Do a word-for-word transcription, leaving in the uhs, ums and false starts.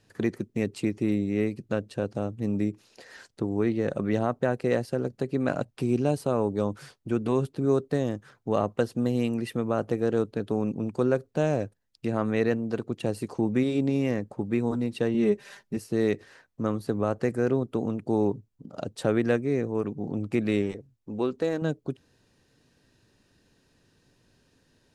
संस्कृत कितनी अच्छी थी, ये कितना अच्छा था हिंदी। तो वही है, अब यहाँ पे आके ऐसा लगता है कि मैं अकेला सा हो गया हूँ। जो दोस्त भी होते हैं वो आपस में ही इंग्लिश में बातें कर रहे होते हैं, तो उन, उनको लगता है कि हाँ मेरे अंदर कुछ ऐसी खूबी ही नहीं है, खूबी होनी चाहिए जिससे मैं उनसे बातें करूँ तो उनको अच्छा भी लगे, और वो उनके लिए बोलते हैं ना कुछ